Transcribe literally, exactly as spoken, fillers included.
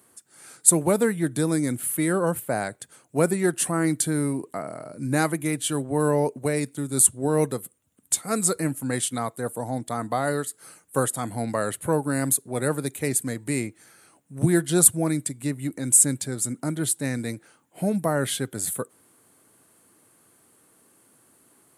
So whether you're dealing in fear or fact, whether you're trying to uh, navigate your world way through this world of tons of information out there for home-time buyers, first-time home buyers programs, whatever the case may be, we're just wanting to give you incentives and understanding home buyership is for